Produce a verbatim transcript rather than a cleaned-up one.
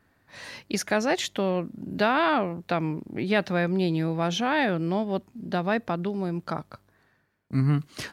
И сказать, что да, там, я твое мнение уважаю, но вот давай подумаем, как. Угу.